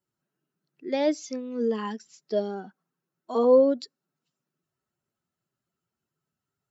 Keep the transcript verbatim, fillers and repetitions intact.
Lessing lacks the old